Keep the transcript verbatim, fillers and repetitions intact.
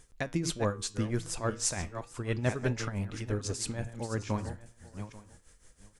At these words, the youth's heart sank, for he had never been trained either as a smith or a joiner.